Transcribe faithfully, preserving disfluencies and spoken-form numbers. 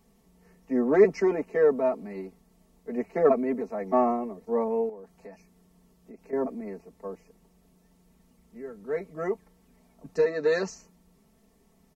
Do you really truly care about me? Or do you care about me because I can run or throw or catch? Do you care about me as a person? You're a great group. I'll tell you this.